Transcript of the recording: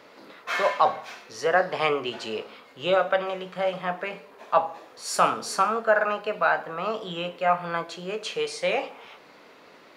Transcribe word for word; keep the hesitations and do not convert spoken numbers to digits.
तो अब ज़रा ध्यान दीजिए, ये अपन ने लिखा है यहाँ पे अब सम सम करने के बाद में ये क्या होना चाहिए, छः से